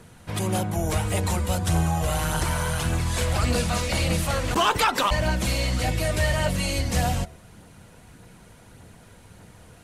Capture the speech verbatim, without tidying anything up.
Tu la bua è colpa tua. Quando i bambini fanno oh, che meraviglia, che meraviglia.